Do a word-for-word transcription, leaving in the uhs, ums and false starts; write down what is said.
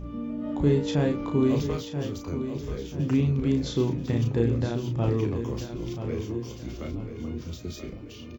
Kueh chai kueh, green bean soup and dendeng paru. Manifestacions.